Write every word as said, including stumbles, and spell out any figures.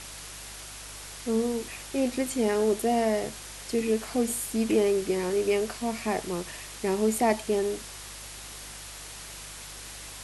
嗯，因为之前我在就是靠西边一点，然后那边靠海嘛，然后夏天